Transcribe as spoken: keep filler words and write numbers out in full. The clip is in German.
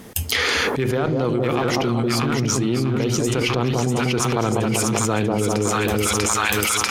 Wir werden darüber abstimmen müssen und sehen, welches der Standpunkt des Parlaments sein wird.